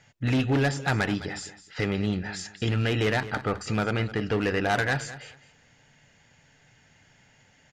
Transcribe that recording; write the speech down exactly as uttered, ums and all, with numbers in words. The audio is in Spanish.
Lígulas amarillas, femeninas, en una hilera aproximadamente el doble de largas.